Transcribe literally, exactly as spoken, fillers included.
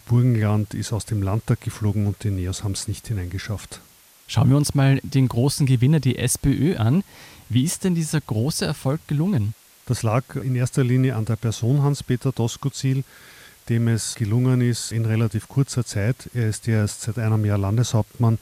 Burgenland ist aus dem Landtag geflogen und die Neos haben es nicht hineingeschafft. Schauen wir uns mal den großen Gewinner, die SPÖ, an. Wie ist denn dieser große Erfolg gelungen? Das lag in erster Linie an der Person Hans-Peter Doskozil, dem es gelungen ist, in relativ kurzer Zeit, er ist ja erst seit einem Jahr Landeshauptmann,